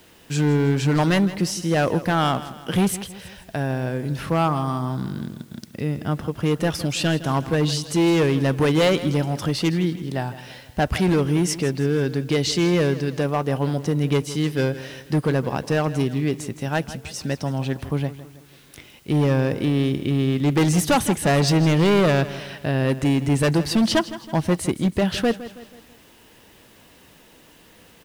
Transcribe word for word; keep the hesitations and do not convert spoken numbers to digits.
Je, je l'emmène que s'il n'y a aucun risque. Euh, une fois, un, un propriétaire, son chien était un peu agité, il aboyait, il est rentré chez lui. Il n'a pas pris le risque de, de gâcher, de, d'avoir des remontées négatives de collaborateurs, d'élus, et cetera, qui puissent mettre en danger le projet. Et, euh, et, et les belles histoires, c'est que ça a généré euh, euh, des, des adoptions de chiens. En fait, c'est hyper chouette.